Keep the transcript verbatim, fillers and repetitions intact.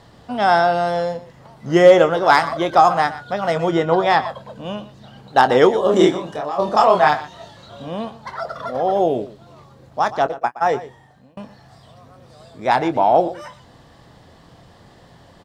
uh, dê đâu nè các bạn, dê con nè, mấy con này mua về nuôi nha. Ừ. Đà điểu ở gì cũng không có luôn nè. Ừ. Ồ, quá trời các bạn ơi. Ừ. Gà đi bộ.